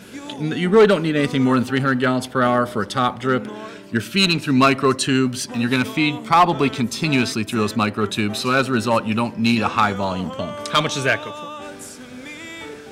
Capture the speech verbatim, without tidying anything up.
You really don't need anything more than three hundred gallons per hour for a top drip. You're feeding through micro tubes, and you're going to feed probably continuously through those micro tubes, so as a result, you don't need a high volume pump. How much does that go for?